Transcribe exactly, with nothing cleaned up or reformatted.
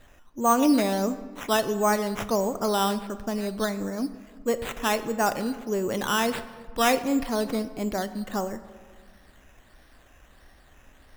Long and narrow, slightly wider than skull, allowing for plenty of brain room, lips tight without any flew, and eyes bright and intelligent and dark in color.